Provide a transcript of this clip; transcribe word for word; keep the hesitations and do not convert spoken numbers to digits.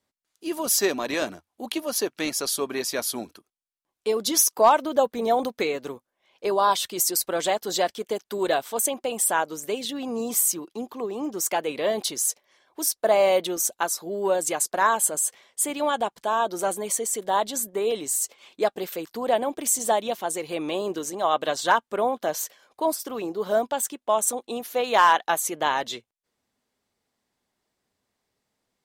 E você, Mariana, o que você pensa sobre esse assunto? Eu discordo da opinião do Pedro. Eu acho que se os projetos de arquitetura fossem pensados desde o início, incluindo os cadeirantes, os prédios, as ruas e as praças seriam adaptados às necessidades deles e a prefeitura não precisaria fazer remendos em obras já prontas, construindo rampas que possam enfeiar a cidade.